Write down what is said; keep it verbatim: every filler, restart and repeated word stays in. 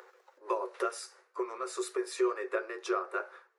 Bottas, con una sospensione danneggiata,